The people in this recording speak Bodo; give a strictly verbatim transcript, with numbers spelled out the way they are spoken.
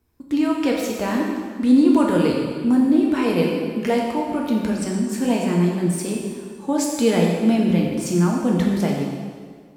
न्युक्लिय'केप्सिडआ बिनि बदलै मोननै भाइरेल ग्लाइक'प्र'टिनफोरजों सोलायजानाय मोनसे ह'स्ट डिराइभ्ड मेमब्रेन सिङाव बोनथुमजायो।